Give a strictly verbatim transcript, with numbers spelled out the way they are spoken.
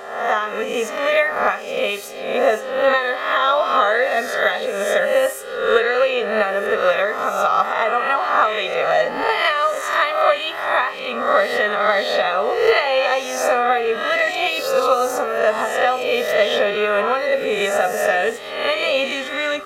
um, these clear crack shapes because no matter how hard I'm scratching the surface, literally none of the glitter comes off. I don't know how they do it. Now it's time for the crafting portion of our show. Today I used some of our new glitter tapes as well as some of the pastel tapes I showed you in one of the previous episodes, and I made these really